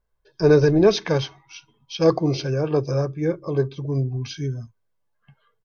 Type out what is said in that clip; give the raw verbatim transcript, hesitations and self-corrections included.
En determinats casos s'ha aconsellat la teràpia electroconvulsiva.